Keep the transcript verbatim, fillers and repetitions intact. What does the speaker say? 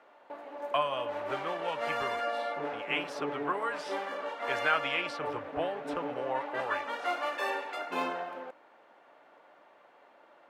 of the Milwaukee Brewers. The ace of the Brewers is now the ace of the Baltimore Orioles.